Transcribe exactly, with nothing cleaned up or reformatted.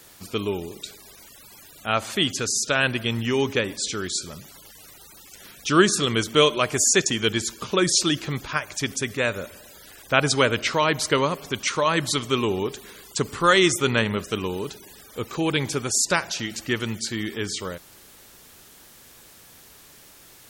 of the Lord. Our feet are standing in your gates, Jerusalem. Jerusalem is built like a city that is closely compacted together. That is where the tribes go up, the tribes of the Lord, to praise the name of the Lord, according to the statute given to Israel.